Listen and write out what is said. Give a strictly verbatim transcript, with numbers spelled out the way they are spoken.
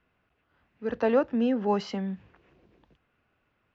вертолет ми восемь